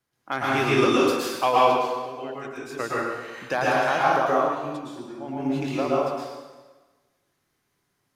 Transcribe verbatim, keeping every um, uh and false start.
And he looked out toward the desert that had brought him to the woman he loved.